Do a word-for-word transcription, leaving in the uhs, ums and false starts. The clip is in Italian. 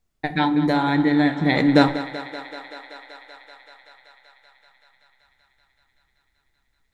calda e della fredda.